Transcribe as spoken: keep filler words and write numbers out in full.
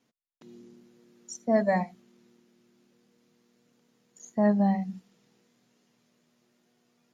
seven, seven,